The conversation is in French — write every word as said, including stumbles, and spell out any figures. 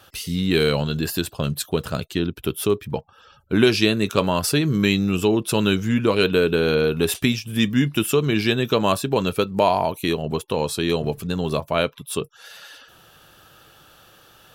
Puis euh, on a décidé de se prendre un petit coin tranquille, puis tout ça. Puis bon, le G N est commencé, mais nous autres, on a vu le, le, le, le speech du début, puis tout ça, mais le G N est commencé, puis on a fait, bah, OK, on va se tasser, on va finir nos affaires, puis tout ça.